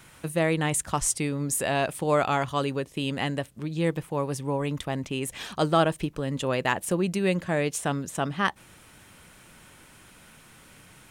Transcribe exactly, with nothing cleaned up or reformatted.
very nice costumes uh, for our Hollywood theme, and the year before was Roaring Twenties. A lot of people enjoy that, so we do encourage some some hat